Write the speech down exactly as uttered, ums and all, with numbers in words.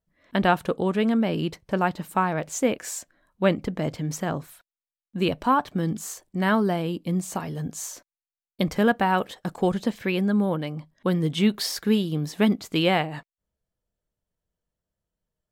and after ordering a maid to light a fire at six, went to bed himself. The apartments now lay in silence, until about a quarter to three in the morning, when the Duke's screams rent the air.